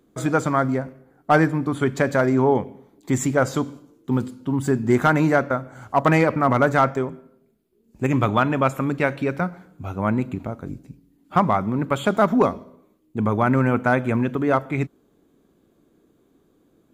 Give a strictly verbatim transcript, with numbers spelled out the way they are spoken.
सीधा सुना दिया, अरे तुम तो स्वेच्छाचारी हो, किसी का सुख तुम तुमसे देखा नहीं जाता, अपने अपना भला चाहते हो। लेकिन भगवान ने वास्तव में क्या किया था? भगवान ने कृपा करी थी। हाँ, बाद में उन्हें पश्चाताप हुआ जब भगवान ने उन्हें बताया कि हमने तो भी आपके हित